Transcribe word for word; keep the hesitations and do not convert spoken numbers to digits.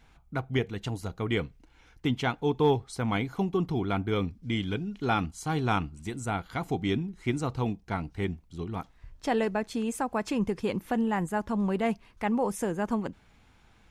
đặc biệt là trong giờ cao điểm. Tình trạng ô tô, xe máy không tuân thủ làn đường, đi lấn làn, sai làn diễn ra khá phổ biến, khiến giao thông càng thêm rối loạn. Trả lời báo chí sau quá trình thực hiện phân làn giao thông mới đây, cán bộ Sở Giao thông Vận